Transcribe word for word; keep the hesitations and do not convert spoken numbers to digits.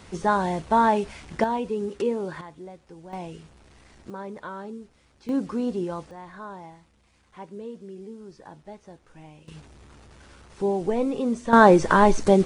desire by guiding ill had led the way. Mine eyne, too greedy of their hire, had made me lose a better prey. For when in sighs I spent